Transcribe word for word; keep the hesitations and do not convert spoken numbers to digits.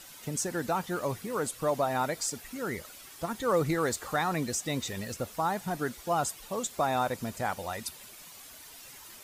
consider Doctor Ohhira's probiotics superior. Doctor Ohhira's crowning distinction is the five hundred plus postbiotic metabolites